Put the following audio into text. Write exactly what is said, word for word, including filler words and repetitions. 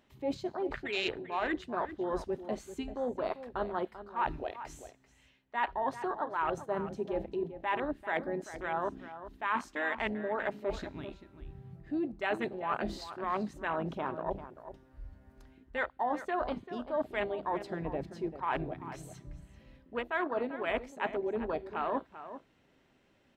efficiently create large melt pools with a single wick, unlike cotton wicks. That also allows them to give a better fragrance throw faster and more efficiently. Who doesn't want a strong-smelling candle? They're also an eco-friendly alternative to cotton wicks. With our wooden wicks at the Wooden Wick Co.,